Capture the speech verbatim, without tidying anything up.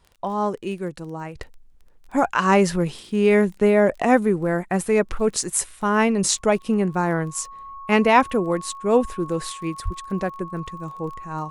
all eager delight. Her eyes were here, there, everywhere as they approached its fine and striking environs, and afterwards drove through those streets which conducted them to the hotel.